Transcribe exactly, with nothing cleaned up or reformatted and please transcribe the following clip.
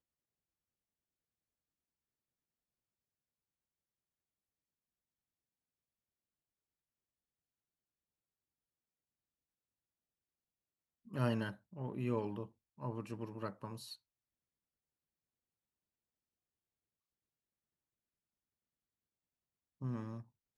Aynen. O iyi oldu. Abur cubur bırakmamız. Hı.